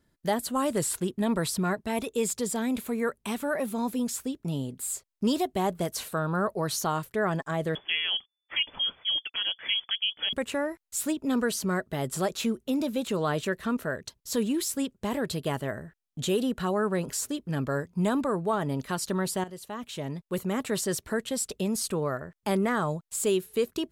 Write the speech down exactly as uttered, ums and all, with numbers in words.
That's why the Sleep Number Smart Bed is designed for your ever-evolving sleep needs. Need a bed that's firmer or softer on either temperature? Sleep Number Smart Beds let you individualize your comfort, so you sleep better together. J D Power ranks Sleep Number number one in customer satisfaction with mattresses purchased in-store. And now, save fifty percent